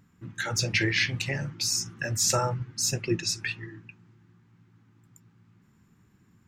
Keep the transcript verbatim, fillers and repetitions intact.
concentration camps, and some simply disappeared.